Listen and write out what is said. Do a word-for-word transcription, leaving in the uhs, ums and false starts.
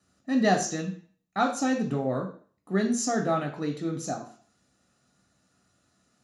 And Destin, outside the door, grins sardonically to himself.